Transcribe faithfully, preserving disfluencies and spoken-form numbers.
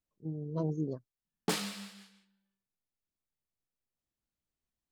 Ừm, ngành gì nhỉ?